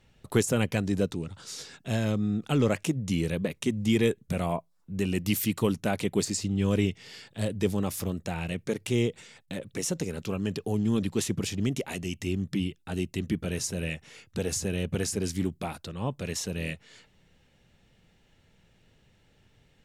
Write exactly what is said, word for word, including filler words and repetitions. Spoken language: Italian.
Questa è una candidatura. Um, allora, che dire? Beh, che dire però delle difficoltà che questi signori eh, devono affrontare, perché eh, pensate che naturalmente ognuno di questi procedimenti ha dei tempi, ha dei tempi per essere, per essere, per essere sviluppato, no? Per essere